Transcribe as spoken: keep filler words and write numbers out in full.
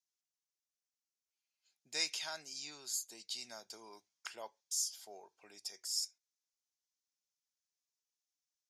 They can use the Gina Do clubs for politics.